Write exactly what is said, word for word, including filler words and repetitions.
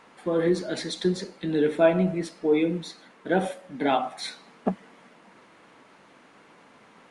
for his assistance in refining his poem's rough drafts.